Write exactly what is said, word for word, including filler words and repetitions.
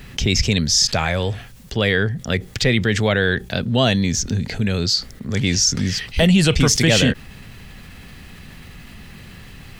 Case Keenum style player. Like Teddy Bridgewater, uh, one, he's who knows, like he's he's and he's a proficient. Together.